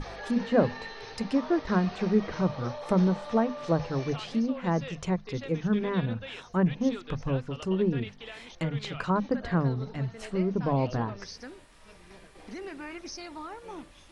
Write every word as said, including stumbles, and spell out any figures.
He joked to give her time to recover from the slight flutter which he had detected in her manner on his proposal to leave, and she caught the tone and threw the ball back. Değil mi? Böyle bir şey var mı?